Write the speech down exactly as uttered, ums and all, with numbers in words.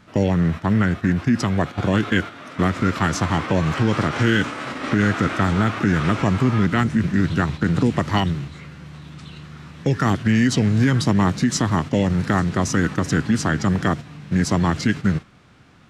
กรณ์ทั้งในพื้นที่จังหวัดร้อยเอ็ดและเครือข่ายสหกรณ์ทั่วประเทศเพื่อให้เกิดการแลกเปลี่ยนและความร่วมมือด้านอื่นๆอย่างเป็นรูปธรรมโอกาสนี้ทรงเยี่ยมสมาชิกสหกรณ์การเกษตรเกษตรวิสัยจำกัดมีสมาชิกหนึ่ง